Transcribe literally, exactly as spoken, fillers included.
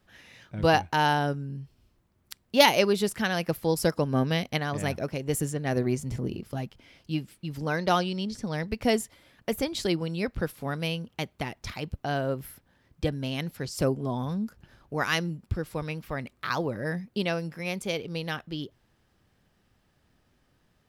Okay. But um, yeah, it was just kind of like a full circle moment. And I was yeah. like, okay, this is another reason to leave. Like you've you've learned all you needed to learn, because essentially when you're performing at that type of demand for so long, where I'm performing for an hour, you know, and granted, it may not be